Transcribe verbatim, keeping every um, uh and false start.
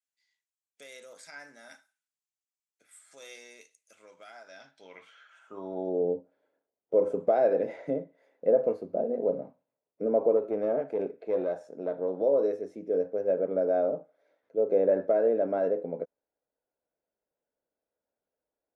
pero Hannah fue robada por su, por su padre. ¿Era por su padre? Bueno, no me acuerdo quién era, que, que las, la robó de ese sitio después de haberla dado. Creo que era el padre y la madre, como que